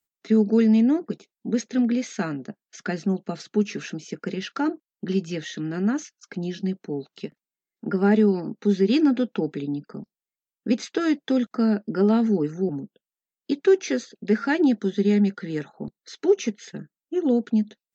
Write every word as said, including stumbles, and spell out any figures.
Треугольный ноготь быстрым глиссандо скользнул по вспучившимся корешкам, глядевшим на нас с книжной полки. Говорю, пузыри над утопленником. Ведь стоит только головой в омут, и тотчас дыхание пузырями кверху, вспучится и лопнет.